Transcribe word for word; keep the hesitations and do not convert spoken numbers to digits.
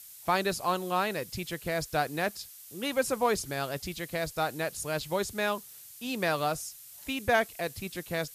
Find us online at teacher cast dot net. Leave us a voicemail at teacher cast dot net slash voicemail. Email us feedback at teacher cast